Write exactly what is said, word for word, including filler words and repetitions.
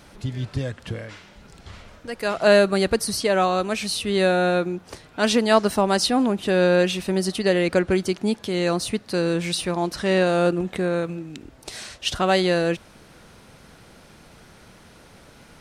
Activité actuelle. D'accord, euh, bon, il n'y a pas de souci. Alors moi je suis euh, ingénieur de formation, donc euh, j'ai fait mes études à l'école polytechnique et ensuite euh, je suis rentrée, euh, donc euh, je travaille... Euh,